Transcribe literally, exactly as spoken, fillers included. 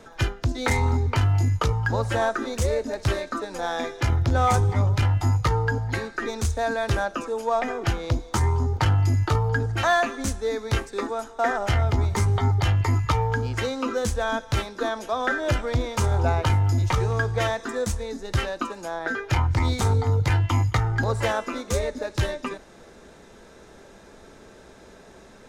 See, must have to get a check tonight. Lord, no, you can tell her not to worry. I'll be there into a hurry. He's in the dark and I'm gonna bring her light. You sure got to visit her tonight. See, must have to get a check tonight.